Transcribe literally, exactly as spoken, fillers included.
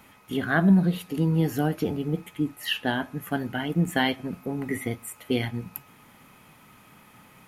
Die Rahmenrichtlinie sollte in den Mitgliedstaaten von beiden Seiten umgesetzt werden.